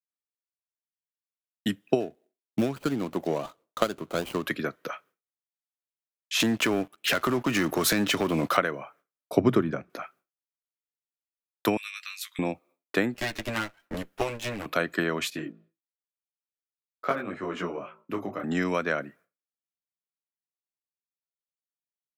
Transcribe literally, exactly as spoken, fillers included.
一方、もう一人の男は彼と対照的だった。身長ひゃくろくじゅうごセンチほどの彼は小太りだった。胴長短足の典型的な日本人の体型をしている。彼の表情はどこか柔和であり、